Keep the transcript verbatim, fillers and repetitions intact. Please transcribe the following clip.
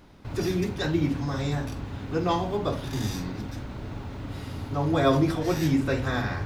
จะไปยึดอดีตทำไมอ่ะแล้วน้องก็แบบน้องแววนี่เขาก็ดีใส่ห่า